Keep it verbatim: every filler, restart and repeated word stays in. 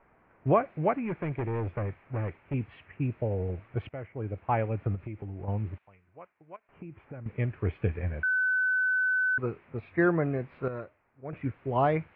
What What do you think it is that, that keeps people, especially the pilots and the people who own the planes, what what keeps them interested in it? The the Stearman, it's uh, once you fly,